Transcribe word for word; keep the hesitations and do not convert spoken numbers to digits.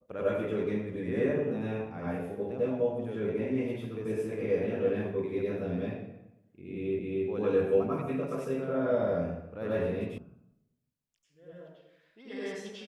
para videogame primeiro, né? Aí ficou um tempão com videogame e a gente do P C querendo, eu lembro que eu queria também. E, e pô, levou uma vida pra sair pra, pra gente. Verdade. E recentemente